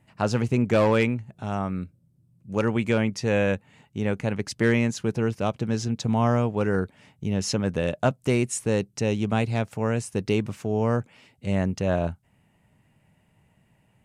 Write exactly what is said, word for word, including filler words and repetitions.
how's everything going? Um, what are we going to, you know, kind of experience with Earth Optimism tomorrow? What are, you know, some of the updates that uh, you might have for us the day before? And uh,